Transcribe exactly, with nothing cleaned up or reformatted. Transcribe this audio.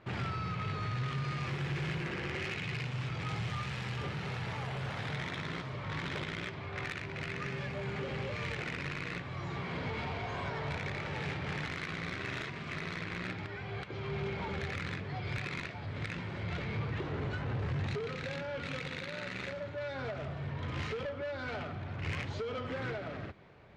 Put him down. Put him down. Put him down.